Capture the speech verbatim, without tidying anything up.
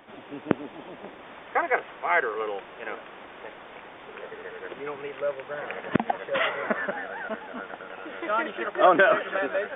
Kind of got a spider a little, you know. You don't need level ground. John, you should have oh no.